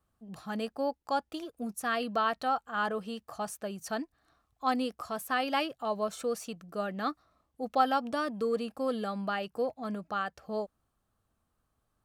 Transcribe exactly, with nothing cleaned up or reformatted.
भनेको कति उचाइबाट आरोही खस्दैछन् अनि खसाइलाई अवशोषित गर्न उपलब्ध दोरीको लम्बाइको अनुपात हो।